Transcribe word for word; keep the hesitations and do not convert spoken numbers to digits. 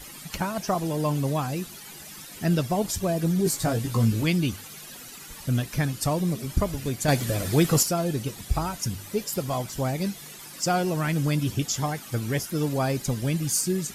car trouble along the way, and the Volkswagen was towed to Goondiwindi. The mechanic told him it would probably take about a week or so to get the parts and fix the Volkswagen, so Lorraine and Wendy hitchhiked the rest of the way to Wendy Sue's